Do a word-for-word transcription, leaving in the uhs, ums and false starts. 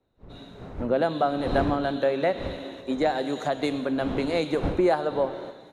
Kalau bang ni damang dalam toilet, ijak aju khadim pendamping eh jok piah lebo.